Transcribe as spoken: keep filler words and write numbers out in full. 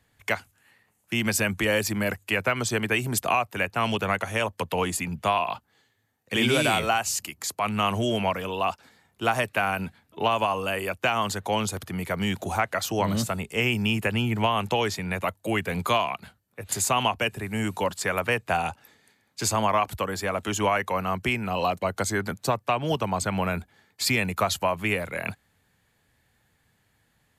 viimeisempiä esimerkkejä, tämmöisiä, mitä ihmiset ajattelee, että nämä on muuten aika helppo toisintaa. Eli niin. lyödään läskiksi, pannaan huumorilla, lähetään lavalle ja tämä on se konsepti, mikä myy kuin häkä Suomessa, mm-hmm. niin ei niitä niin vaan toisinneta kuitenkaan. Että se sama Petri Nykort siellä vetää, se sama Raptori siellä pysyy aikoinaan pinnalla, että vaikka siitä saattaa muutama semmoinen sieni kasvaa viereen.